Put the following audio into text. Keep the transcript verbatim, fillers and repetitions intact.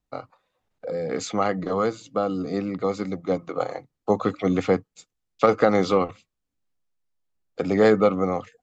آه، اسمها الجواز بقى، ال- ايه الجواز اللي بجد بقى، يعني فكك من اللي فات. فات كان هزار، اللي جاي ضرب نار.